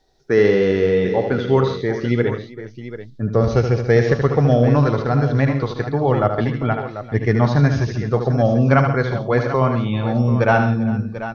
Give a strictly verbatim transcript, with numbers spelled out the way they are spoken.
este, open source, que es libre. Entonces, este, ese fue como uno de los grandes méritos que tuvo la película, de que no se necesitó como un gran presupuesto ni un gran